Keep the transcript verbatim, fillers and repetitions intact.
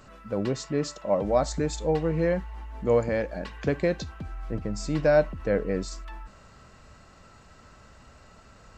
the wish list or watch list over here. Go ahead and click it. You can see that there is